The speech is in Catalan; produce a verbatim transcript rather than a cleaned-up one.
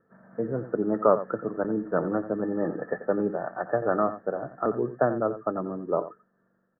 És el primer cop que s'organitza un esdeveniment d'aquesta mida a casa nostra al voltant del fenomen blogs.